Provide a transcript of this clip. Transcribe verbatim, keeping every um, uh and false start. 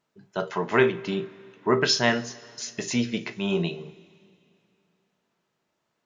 that for brevity represents specific meaning.